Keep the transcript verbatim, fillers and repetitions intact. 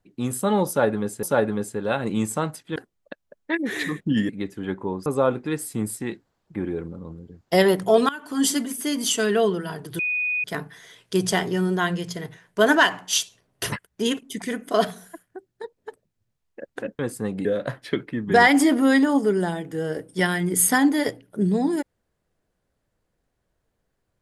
İnsan olsaydı mesela, olsaydı mesela hani insan tipleri çok iyi getirecek olsa pazarlıklı ve sinsi görüyorum ben onları. Evet, onlar konuşabilseydi şöyle olurlardı dururken. Geçen yanından geçene. Bana bak, şşt deyip tükürüp falan. Mesela ya çok iyi benim. Bence böyle olurlardı. Yani sen de ne oluyor?